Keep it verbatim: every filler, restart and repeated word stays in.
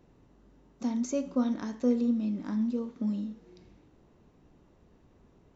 Tan Teck Guan Arthur Lim and Ang Yoke Mooi